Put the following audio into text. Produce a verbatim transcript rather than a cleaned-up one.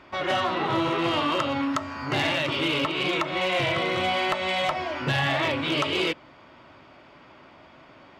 नहीं नहीं